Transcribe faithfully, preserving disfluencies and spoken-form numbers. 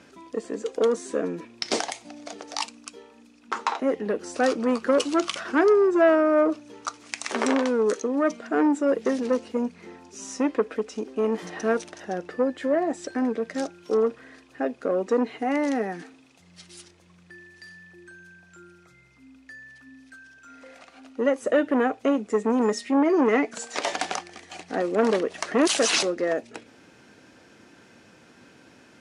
This is awesome. It looks like we got Rapunzel. Ooh, Rapunzel is looking super pretty in her purple dress, and look at all her golden hair. Let's open up a Disney Mystery Mini next. I wonder which princess we'll get.